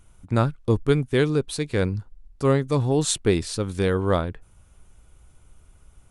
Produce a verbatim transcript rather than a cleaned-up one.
not open their lips again during the whole space of their ride.